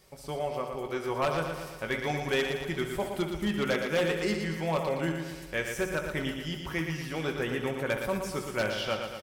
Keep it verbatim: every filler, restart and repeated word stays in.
Orange pour des orages, avec donc, vous l'avez compris, de fortes pluies, de la grêle et du vent attendu cet après-midi. Prévision détaillée donc à la fin de ce flash.